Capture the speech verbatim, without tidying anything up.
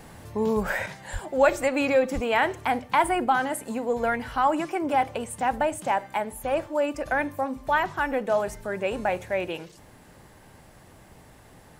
Ooh. Watch the video to the end, and as a bonus, you will learn how you can get a step-by-step and safe way to earn from five hundred dollars per day by trading.